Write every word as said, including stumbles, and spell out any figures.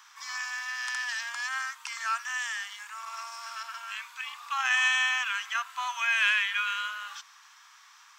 in primavera,